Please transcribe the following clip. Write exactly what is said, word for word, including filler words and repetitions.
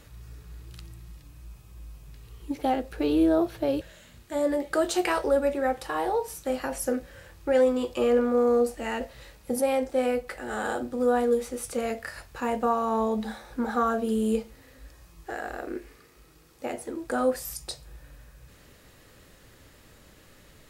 He's got a pretty little face. And go check out Liberty Reptiles. They have some really neat animals. They had Xanthic, uh, blue-eye leucistic, piebald, Mojave. Um, they had some ghost.